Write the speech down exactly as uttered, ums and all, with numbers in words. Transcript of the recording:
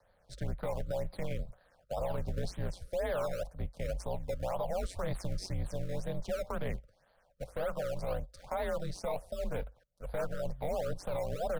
due to COVID nineteen. Not only did this year's fair have to be canceled, but now the horse racing season is in jeopardy. The fairgrounds are entirely self-funded. The fairgrounds board sent a letter